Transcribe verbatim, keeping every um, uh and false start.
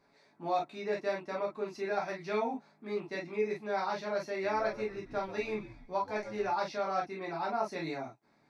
مؤكدة تمكن سلاح الجو من تدمير اثنتي عشرة سيارة للتنظيم وقتل العشرات من عناصرها.